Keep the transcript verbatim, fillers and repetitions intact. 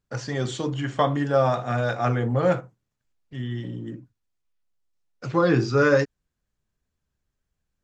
Assim, eu sou de família eh, alemã e, pois é,